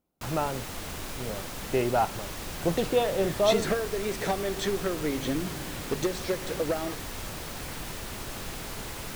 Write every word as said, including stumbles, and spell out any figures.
بهمن میاد دی بهمن گفتش که امسال She's heard that he's come into her region, the district around